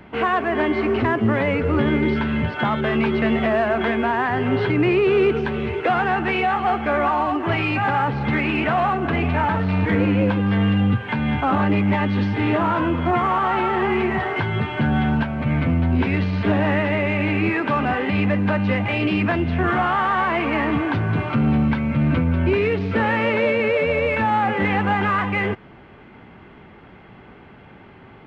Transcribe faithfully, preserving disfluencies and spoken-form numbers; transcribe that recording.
Habit and she can't break loose, stopping each and every man she meets. Gonna be a hooker on Bleecker Street, on Bleecker Street. Honey, can't you see I'm crying? You say you're gonna leave it, but you ain't even trying. You say